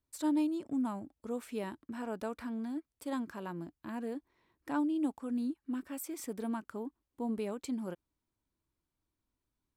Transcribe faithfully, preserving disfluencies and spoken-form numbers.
सुस्रानायनि उनाव, रफीआ भारतआव थांनो थिरां खालामो आरो गावनि नखरनि माखासे सोद्रोमाखौ बम्बेआव थिनहरो।